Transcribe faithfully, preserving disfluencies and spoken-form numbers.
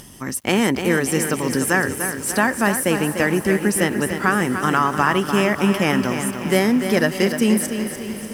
and irresistible desserts. Start by saving thirty-three percent with Prime on all body care and candles. Then get a fifteen